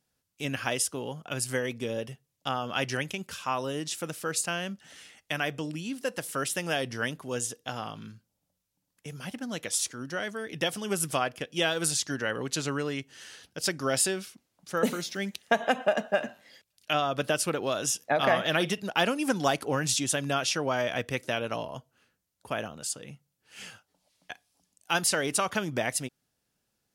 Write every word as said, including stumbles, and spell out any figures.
in high school. I was very good. Um, I drank in college for the first time. And I believe that the first thing that I drank was, um, it might have been like a screwdriver. It definitely was vodka. Yeah, it was a screwdriver, which is a really, that's aggressive for a first drink. Uh, but that's what it was. Okay. Uh, and I didn't, I don't even like orange juice. I'm not sure why I picked that at all, quite honestly. I'm sorry. It's all coming back to me.